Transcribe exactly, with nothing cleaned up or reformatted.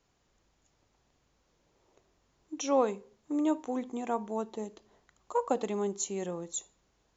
джой у меня пульт не работает как отремонтировать